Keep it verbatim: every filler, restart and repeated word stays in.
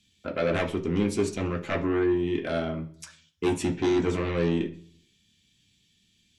That, that helps with the immune system, recovery. Um, A T P doesn't really